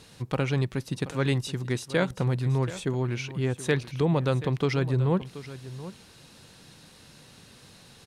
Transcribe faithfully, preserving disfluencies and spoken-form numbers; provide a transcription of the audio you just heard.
Поражение, простите, от Валенсии в гостях, там один ноль всего лишь. И от Цельты дома, да, но там тоже один ноль.